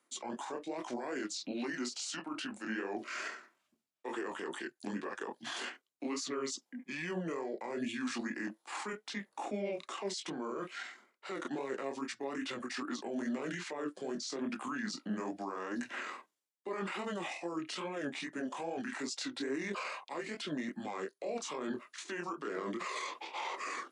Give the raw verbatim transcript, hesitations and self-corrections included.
on Creplock Riot's latest SuperTube video. Okay, okay, okay, let me back up. Listeners, you know I'm usually a pretty cool customer. Heck, my average body temperature is only ninety-five point seven degrees, no brag. But I'm having a hard time keeping calm because today I get to meet my all-time favorite band,